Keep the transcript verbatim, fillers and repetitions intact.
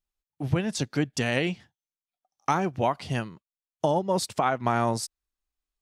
when it's a good day, I walk him almost five miles